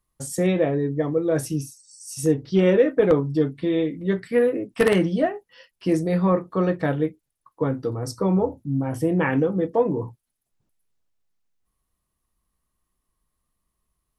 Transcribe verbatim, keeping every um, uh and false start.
cera, digámoslo así, si se quiere, pero yo que yo cre- creería que es mejor colocarle cuanto más como, más enano me pongo.